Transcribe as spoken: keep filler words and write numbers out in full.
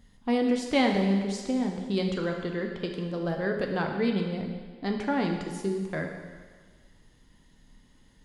"I understand, I understand," he interrupted her, taking the letter, but not reading it, and trying to soothe her.